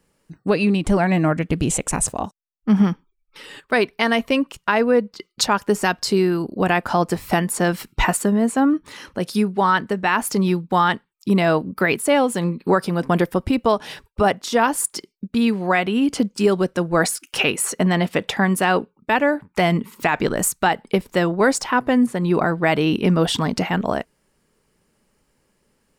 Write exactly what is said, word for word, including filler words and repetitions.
what you need to learn in order to be successful. Mm-hmm. Right. And I think I would chalk this up to what I call defensive pessimism. Like you want the best and you want, you know, great sales and working with wonderful people, but just be ready to deal with the worst case. And then if it turns out better, then fabulous. But if the worst happens, then you are ready emotionally to handle it.